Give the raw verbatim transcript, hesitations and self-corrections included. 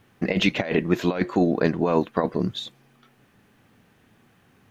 educated with local and world problems.